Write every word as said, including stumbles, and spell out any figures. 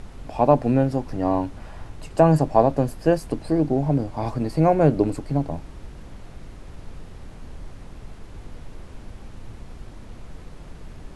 받아보면서 그냥 직장에서 받았던 스트레스도 풀고 하면, 아 근데 생각만 해도 너무 좋긴 하다.